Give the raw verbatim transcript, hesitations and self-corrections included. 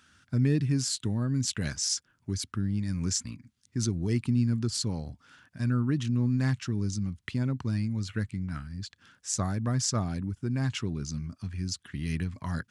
Amid his storm and stress, whispering and listening, his awakening of the soul, an original naturalism of piano playing was recognized side by side with the naturalism of his creative art.